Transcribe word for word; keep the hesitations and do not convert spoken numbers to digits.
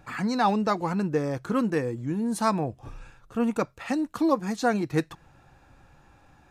많이 나온다고 하는데, 그런데 윤사모, 그러니까 팬클럽 회장이 대통령